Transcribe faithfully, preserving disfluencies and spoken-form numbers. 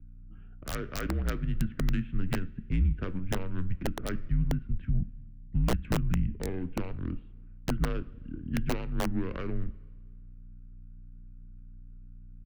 I, I don't have any discrimination against any type of genre because I do listen to literally all genres. There's not a genre where I don't